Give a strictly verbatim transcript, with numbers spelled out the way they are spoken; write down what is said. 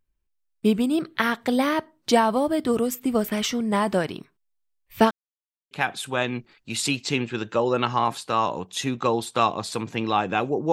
میبینیم اغلب جواب درستی واسهشون نداریم. فقط caps when you see teams with a goal and a half start or two goal start or something like that. What, what